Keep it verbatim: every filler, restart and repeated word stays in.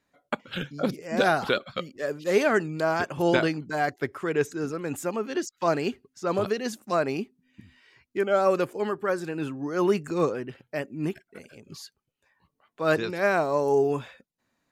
Yeah, no, no. yeah, they are not holding no. back the criticism, and some of it is funny. Some of it is funny. You know, the former president is really good at nicknames, but now